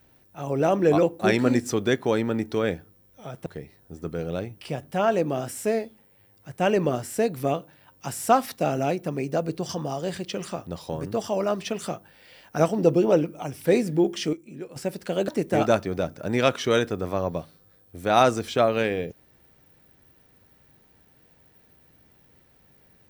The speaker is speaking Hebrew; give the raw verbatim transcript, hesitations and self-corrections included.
העולם ללא קוקי... האם אני צודק או האם אני טועה? אוקיי, אז דבר אליי. כי אתה למעשה, אתה למעשה כבר אספת עליי את המידע בתוך המערכת שלך. נכון. בתוך העולם שלך. אנחנו מדברים על, על פייסבוק, שהיא אוספת כרגע את ה... יודעת, יודעת. אני רק שואל את הדבר הבא. ואז אפשר...